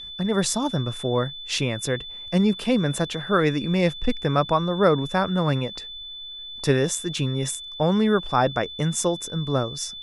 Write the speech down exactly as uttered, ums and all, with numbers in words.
"I never saw them before," she answered, "and you came in such a hurry that you may have picked them up on the road without knowing it." To this the genius only replied by insults and blows.